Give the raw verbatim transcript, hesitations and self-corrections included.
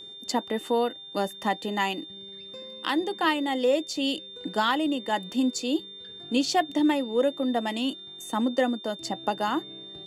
Chapter four verse thirty nine. అందుకాయన లేచి గాలిని గద్దించి నిశ్శబ్దమై ఊరకుండమని సముద్రముతో చెప్పగా